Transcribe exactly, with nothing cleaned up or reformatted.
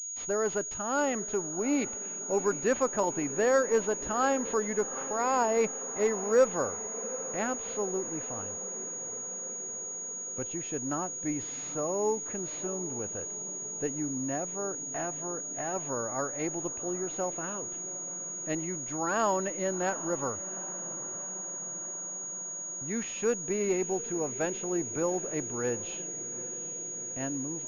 There is a time to weep over difficulty. There is a time for you to cry a river. Absolutely fine. But you should not be so consumed with it that you never, ever, ever are able to pull yourself out. And you drown in that river. You should be able to eventually build a bridge and move